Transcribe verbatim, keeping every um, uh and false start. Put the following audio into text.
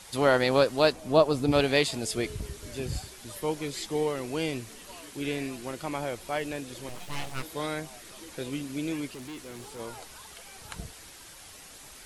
Where I mean, what what what was the motivation this week? Just just focus, score, and win. We didn't want to come out here fighting and just want to have fun because we, we knew we could beat them. So.